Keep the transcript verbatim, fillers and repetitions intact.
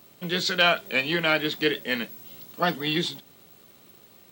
Just sit out and you and I just get it in it. Like we used to do.